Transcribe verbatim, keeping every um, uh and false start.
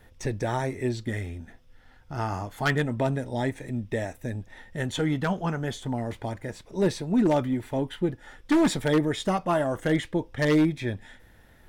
to die is gain. Uh, find an abundant life in death. And, and so you don't want to miss tomorrow's podcast. But listen, we love you folks. Would do us a favor, stop by our Facebook page and